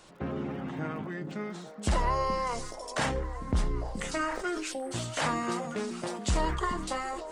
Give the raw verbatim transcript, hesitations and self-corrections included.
Can we just talk? Can we just talk? Talk about